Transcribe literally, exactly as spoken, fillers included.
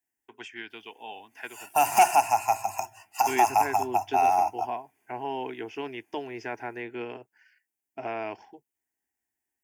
不去这种哦，态度很不好。对，他态度真的很不好。然后有时候你动一下他那个呃